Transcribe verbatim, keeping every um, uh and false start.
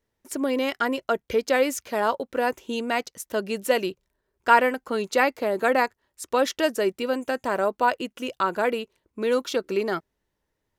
पांच म्हयने आनी अठ्ठेचाळीस खेळां उपरांत ही मॅच स्थगीत जाली, कारण खंयच्याय खेळगड्याक स्पश्ट जैतिवंत थारावपा इतली आघाडी मेळूंक शकली ना.